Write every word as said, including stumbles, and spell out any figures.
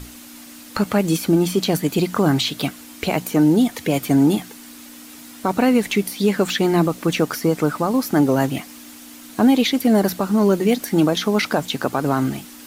Попадись мне сейчас эти рекламщики. Пятен нет, пятен нет. Поправив чуть съехавший на бок пучок светлых волос на голове, она решительно распахнула дверцы небольшого шкафчика под ванной